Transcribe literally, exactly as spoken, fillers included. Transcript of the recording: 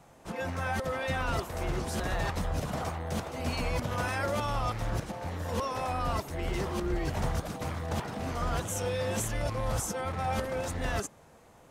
Survivor's nest.